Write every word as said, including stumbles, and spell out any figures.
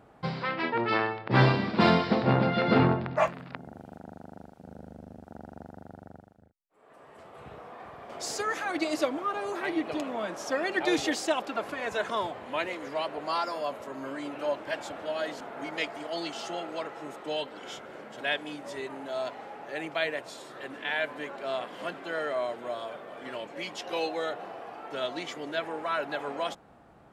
Sir, how are you? Is Amato? How you doing? Sir, introduce yourself to the fans at home. My name is Rob Amato. I'm from Marine Dog Pet Supplies. We make the only short waterproof dog leash. So that means in uh, anybody that's an avid uh, hunter or uh, you know, a beach goer, the leash will never rot, it'll never rust.